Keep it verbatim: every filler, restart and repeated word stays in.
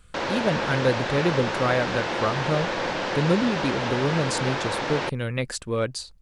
Even under the terrible trial that wrung her, the nobility of the woman's nature spoke in her next words.